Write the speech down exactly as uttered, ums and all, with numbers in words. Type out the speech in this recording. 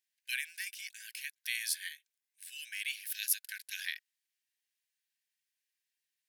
پرندے کی آنکھیں تیز ہیں، وہ میری حفاظت کرتا ہے۔